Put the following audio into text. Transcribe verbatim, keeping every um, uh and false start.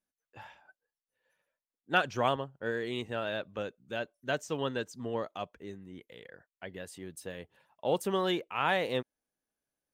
not drama or anything like that, but that that's the one that's more up in the air, I guess you would say. Ultimately, I am